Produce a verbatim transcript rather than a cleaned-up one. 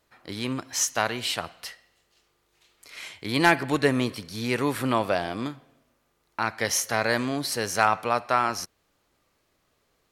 jim starý šat. Jinak bude mít díru v novém a ke starému se záplata